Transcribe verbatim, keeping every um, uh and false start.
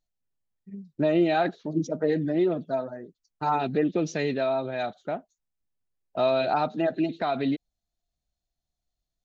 नहीं यार, खून सफेद नहीं होता भाई। हाँ बिल्कुल सही जवाब है आपका। और आपने अपनी काबिलियत